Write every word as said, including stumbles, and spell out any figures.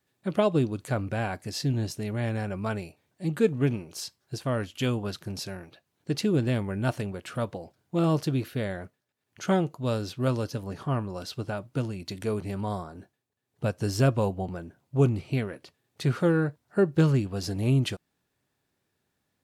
and probably would come back as soon as they ran out of money, and good riddance as far as Joe was concerned. The two of them were nothing but trouble. Well, to be fair, Trunk was relatively harmless without Billy to goad him on. But the Zebo woman wouldn't hear it. To her, her Billy was an angel.